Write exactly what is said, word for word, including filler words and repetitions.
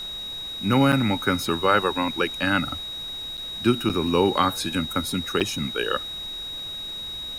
No animal can survive around Lake Anna due to the low oxygen concentration there.